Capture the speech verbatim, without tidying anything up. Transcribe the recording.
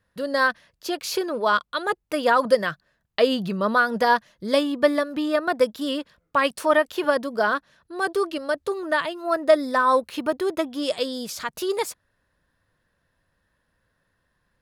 ꯑꯗꯨꯅ ꯆꯦꯛꯁꯤꯟꯋꯥ ꯑꯃꯠꯇ ꯌꯥꯎꯗꯅ ꯑꯩꯒꯤ ꯃꯃꯥꯡꯗ ꯂꯩꯕ ꯂꯝꯕꯤ ꯑꯃꯗꯒꯤ ꯄꯥꯏꯊꯣꯔꯛꯈꯤꯕ ꯑꯗꯨꯒ ꯃꯗꯨꯒꯤ ꯃꯇꯨꯡꯗ ꯑꯩꯉꯣꯟꯗ ꯂꯥꯎꯈꯤꯕꯗꯨꯗꯒꯤ ꯑꯩ ꯁꯥꯊꯤꯅ